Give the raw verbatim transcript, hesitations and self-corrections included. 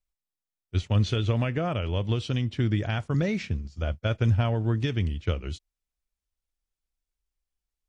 This one says, oh, my God, I love listening to the affirmations that Beth and Howard were giving each other.